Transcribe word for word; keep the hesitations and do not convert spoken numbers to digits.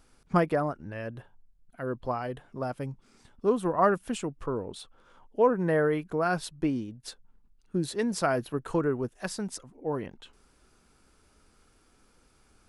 "My gallant Ned," I replied, laughing, "those were artificial pearls, ordinary glass beads, whose insides were coated with essence of orient."